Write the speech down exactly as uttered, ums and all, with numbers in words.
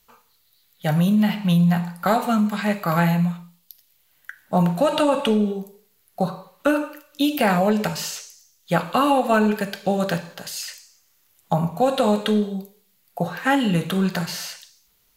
ja minne minne kauempahe kaema. Om kodotuu, koh õk ike oldas ja aavalget oodetas. Om kodotuu, koh hälly tuldas